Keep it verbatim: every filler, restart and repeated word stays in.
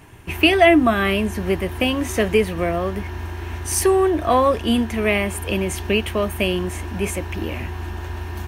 We fill our minds with the things of this world. Soon all interest in spiritual things disappear.